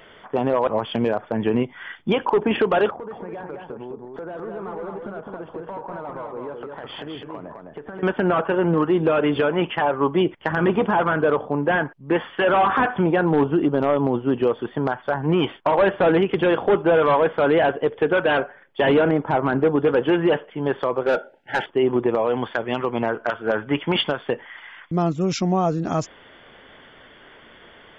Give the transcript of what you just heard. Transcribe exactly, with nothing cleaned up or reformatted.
یعنی آقای هاشمی رفسنجانی یک کپیشو برای خودش نگه داشته بود تا در روز مقاله بتونه از خودش دفاع کنه و واقعیات رو تشریح کنه. کسانی مثل ناطق نوری، لاریجانی، کروبی که همگی پرونده رو خوندن به صراحت میگن موضوعی به نام موضوع جاسوسی مطرح نیست. آقای صالحی که جای خود داره و آقای صالحی از ابتدا در جریان این پرونده بوده و جزئی از تیم سابق هفته‌ای بوده و آقای موسویان رو به نزدیک میشناسه. منظور شما از این اصل